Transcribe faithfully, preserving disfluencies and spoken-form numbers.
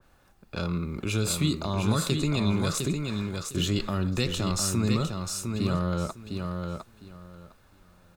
Um, je suis um, en je marketing, suis à l'université. J'ai un deck en cinéma, puis un, puis un